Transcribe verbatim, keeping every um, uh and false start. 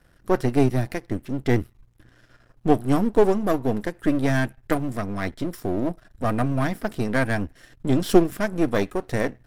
có thể gây ra các triệu chứng trên. Một nhóm cố vấn bao gồm các chuyên gia trong và ngoài chính phủ vào năm ngoái phát hiện ra rằng những xung phát như vậy có thể